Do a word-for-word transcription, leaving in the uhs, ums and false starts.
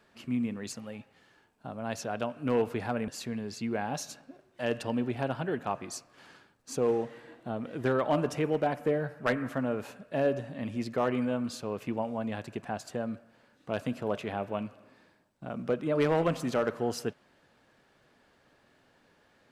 communion recently. Um, and I said, I don't know if we have any. As soon as you asked, Ed told me we had one hundred copies. So um, they're on the table back there, right in front of Ed, and he's guarding them. So if you want one, you have to get past him. But I think he'll let you have one. Um, but yeah, we have a whole bunch of these articles that